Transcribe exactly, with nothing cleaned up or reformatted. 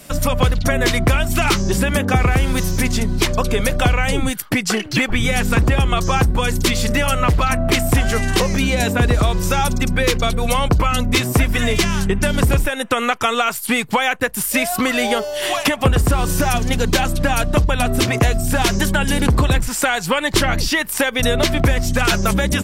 Flop on the penalty gangster. They say make a rhyme with pigeon. Okay, make a rhyme with pigeon. Baby, yes, I did on my bad boys fish. They on a bad bitch syndrome. O B S, I did observe the babe. I be one bang this evening. They tell me say Senator knock on last week. Why I thirty-six million? Came from the south side, nigga, that's that. Talk about to be exact. This not lyrical exercise. Running track, shit's everything. Don't be bench that. I bet just